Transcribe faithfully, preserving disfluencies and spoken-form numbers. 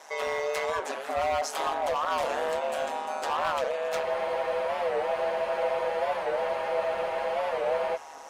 And across the water, water.